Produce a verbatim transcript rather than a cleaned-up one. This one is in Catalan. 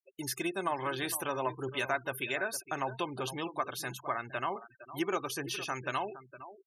inscrit en el registre de la propietat de Figueres en el tom dos mil quatre-cents quaranta-nou, llibre dos-cents seixanta-nou,